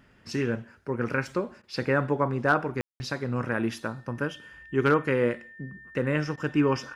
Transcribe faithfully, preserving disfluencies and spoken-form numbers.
siguen, porque el resto se queda un poco a mitad porque piensa que no es realista. Entonces, yo creo que tener esos objetivos